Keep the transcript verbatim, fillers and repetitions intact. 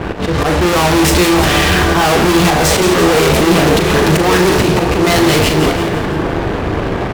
Like we always do, uh, we have a secret way. If we have a different board that people come in, they can